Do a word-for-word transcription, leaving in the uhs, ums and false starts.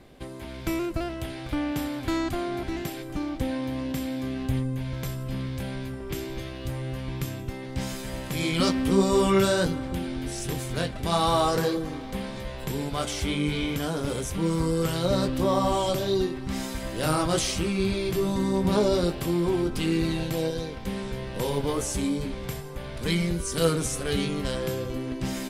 Notul suflet mare, cu mașină zburătoare, ia-mă și du-mă cu tine, obosit prin țări străine.